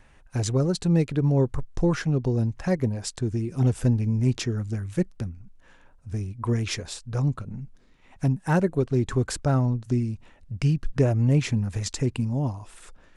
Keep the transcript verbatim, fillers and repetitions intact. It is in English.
as well as to make it a more proportionable antagonist to the unoffending nature of their victim, the gracious Duncan, and adequately to expound the deep damnation of his taking off,